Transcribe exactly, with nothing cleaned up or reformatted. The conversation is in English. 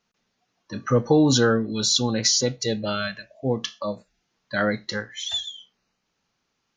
The proposal was soon accepted by the Court of Directors.